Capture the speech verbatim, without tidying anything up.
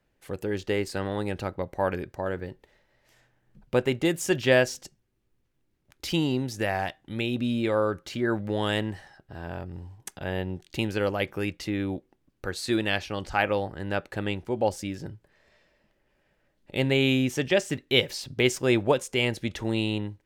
for Thursday, so I'm only going to talk about part of it, part of it. But they did suggest teams that maybe are tier one um, and teams that are likely to pursue a national title in the upcoming football season. And they suggested ifs, basically what stands between